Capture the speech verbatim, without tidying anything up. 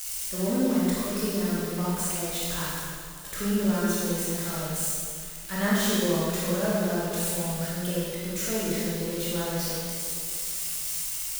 The woman went quickly down the box-edged path between the raspberries and trellis, and as she walked, her well-developed form and gait betrayed her individuality.